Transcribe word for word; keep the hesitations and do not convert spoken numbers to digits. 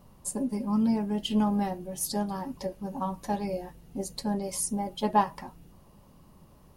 The only original member still active with Altaria is Tony Smedjebacka.